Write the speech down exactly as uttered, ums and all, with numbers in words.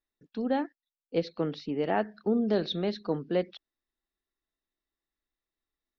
arquitectura és considerat un dels més complets.